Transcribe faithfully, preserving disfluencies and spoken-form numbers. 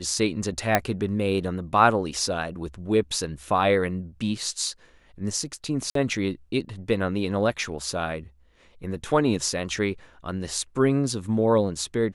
Satan's attack had been made on the bodily side with whips and fire and beasts. In the sixteenth century, it had been on the intellectual side. In the twentieth century, on the springs of moral and spiritual